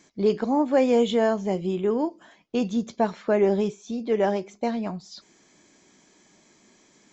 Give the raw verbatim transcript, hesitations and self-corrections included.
Les grands voyageurs à vélo éditent parfois le récit de leur expérience.